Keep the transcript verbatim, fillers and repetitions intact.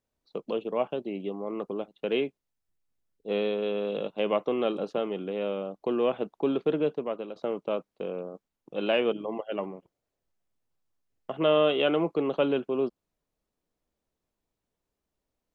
ستاشر واحد يجمعوا لنا كل واحد فريق. آه، هيبعتوا لنا الأسامي اللي هي كل واحد، كل فرقة تبعت الأسامي بتاعت آه، اللعيبة اللي هم هيلعبوا معاهم. احنا يعني ممكن نخلي الفلوس